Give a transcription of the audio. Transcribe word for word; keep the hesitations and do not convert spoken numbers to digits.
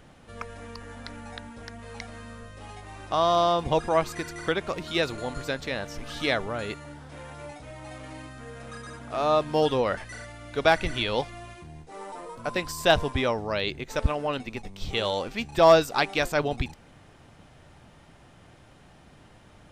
Um, Hope Ross gets critical. He has a one percent chance. Yeah, right. Uh, Moldor. Go back and heal. I think Seth will be alright, except I don't want him to get the kill. If he does, I guess I won't be...